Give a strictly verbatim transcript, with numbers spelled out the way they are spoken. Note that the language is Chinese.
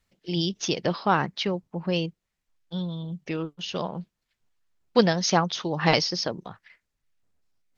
理解的话，就不会，嗯，比如说不能相处还是什么。